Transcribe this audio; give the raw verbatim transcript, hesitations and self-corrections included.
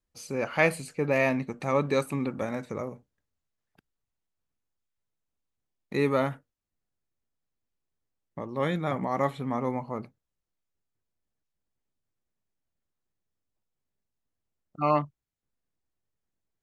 بس حاسس كده يعني كنت هودي اصلا للبيانات في الاول. ايه بقى؟ والله لا، ما اعرفش المعلومه خالص. اه.